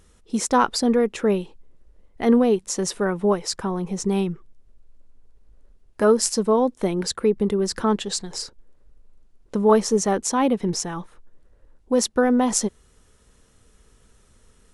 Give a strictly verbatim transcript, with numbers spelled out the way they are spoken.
He stops under a tree and waits as for a voice calling his name. Ghosts of old things creep into his consciousness. The voices outside of himself whisper a message.